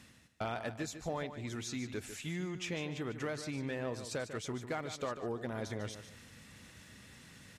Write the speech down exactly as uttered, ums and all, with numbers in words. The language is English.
Uh, at this point, he's received a few change of address emails, et cetera, so we've got to start organizing our...